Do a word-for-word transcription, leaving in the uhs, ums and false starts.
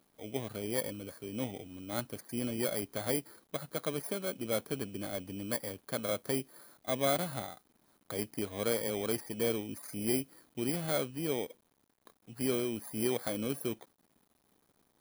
ugu horeeya ee madaxweynuhu uu mudnaanta siinayo ay tahay wax ka qabashada dhibaatada bini'aadanimo ee ka dhalatay abaaraha. qaybtii hore ee waraysi dheer uu siiyey wariyaha v o a uu siiyey waxaa inoo soo